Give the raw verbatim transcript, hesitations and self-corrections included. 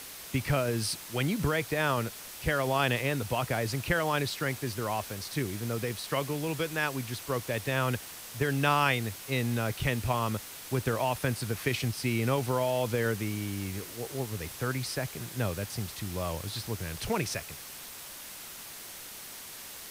because when you break down Carolina and the Buckeyes, and Carolina's strength is their offense too, even though they've struggled a little bit in that. We just broke that down. They're nine in uh, KenPom with their offensive efficiency, and overall they're the, what, what were they, thirty-second? No, that seems too low. I was just looking at it. twenty-second.